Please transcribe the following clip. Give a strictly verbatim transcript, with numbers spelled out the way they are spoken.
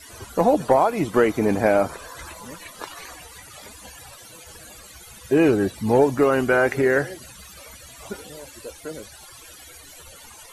The whole body's breaking in half. Ew, there's mold growing back here.